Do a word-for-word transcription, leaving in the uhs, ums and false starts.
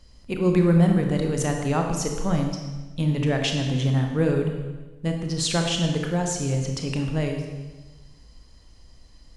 It will be remembered that it was at the opposite point, in the direction of the Genappe road, that the destruction of the cuirassiers had taken place.